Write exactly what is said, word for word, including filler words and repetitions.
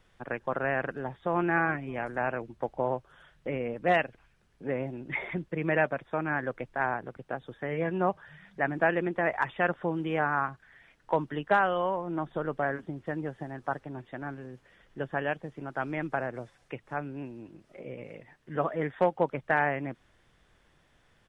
recorrer la zona y hablar un poco, eh, ver de, en primera persona lo que está lo que está sucediendo. Lamentablemente ayer fue un día complicado, no solo para los incendios en el Parque Nacional Los Alerces, sino también para los que están, eh, lo, el foco que está en el